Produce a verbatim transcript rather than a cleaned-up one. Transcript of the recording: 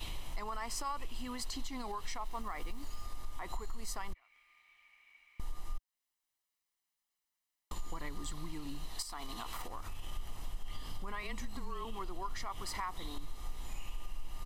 And when I saw that he was teaching a workshop on writing, I quickly signed up. What I was really signing up for. When I entered the room where the workshop was happening,